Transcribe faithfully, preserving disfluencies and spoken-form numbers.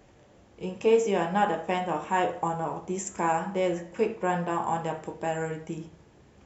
In case you are not a fan of high honour of this car there is quick rundown on their popularity